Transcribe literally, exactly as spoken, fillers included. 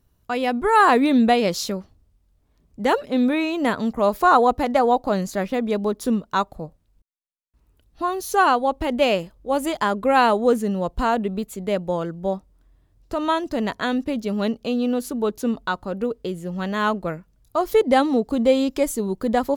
Ɔyɛ bere a wim bɛyɛ hyew. Dɛm mmere yi na nkurɔfo a wɔpɛ dɛ wɔkɔ nsrahwɛbea botum akɔ. Hɔn nso a wɔpɛ dɛ wɔdze agorɔ a wodzi no wɔ paado bi te dɛ bɔɔlobɔ, tomanto na ampe gye hɔn enyi no nso botum akɔ do edzi hɔn agor. Ofi dɛm wukuda yi kesi wukuda